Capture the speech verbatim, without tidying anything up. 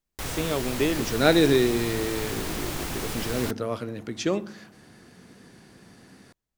¿Sí? ¿Algún de ellos? Funcionarios de, de los funcionarios que trabajan en la inspección.